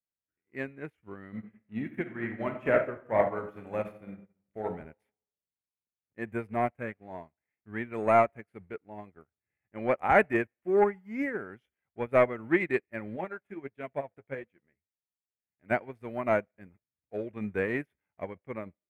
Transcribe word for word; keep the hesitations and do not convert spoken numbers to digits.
in this room, you could read one chapter of Proverbs in less than four minutes. It does not take long. Read it aloud takes a bit longer. And what I did for years was I would read it, and one or two would jump off the page at me. And that was the one I, in olden days, I would put on